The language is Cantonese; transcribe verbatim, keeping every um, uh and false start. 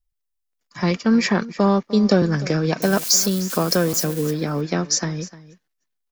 喺今場波邊隊能夠入一粒先，嗰隊就會有優勢